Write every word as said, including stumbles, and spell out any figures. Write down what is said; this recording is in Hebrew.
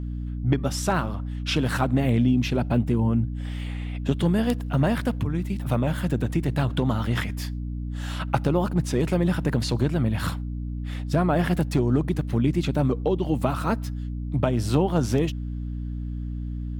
בבשר של אחד מהאלים של הפנתיאון. זאת אומרת, המערכת הפוליטית והמערכת הדתית הייתה אותו מערכת. אתה לא רק מציית למלך, אתה גם סוגד למלך. זה המערכת התיאולוגית הפוליטית שהייתה מאוד רווחת באזור הזה.